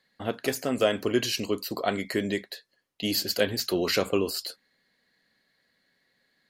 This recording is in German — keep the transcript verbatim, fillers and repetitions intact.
Er hat gestern seinen politischen Rückzug angekündigt, dies ist ein historischer Verlust.